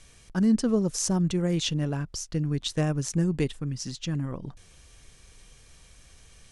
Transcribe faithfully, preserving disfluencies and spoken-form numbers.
An interval of some duration elapsed in which there was no bid for Missus General.